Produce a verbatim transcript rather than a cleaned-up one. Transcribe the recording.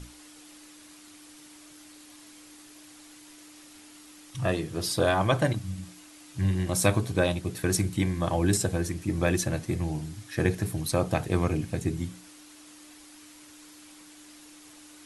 ايوه بس عامة يعني. أمم، بس انا كنت ده يعني كنت في ريسنج تيم او لسه في ريسنج تيم بقالي سنتين، وشاركت في المسابقة بتاعت ايفر اللي فاتت دي.